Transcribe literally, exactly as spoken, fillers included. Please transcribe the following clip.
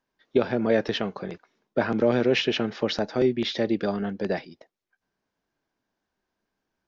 یا حمایتشان کنید. به همراه رشدشان فرصتهای بیشتری به آنان بدهید.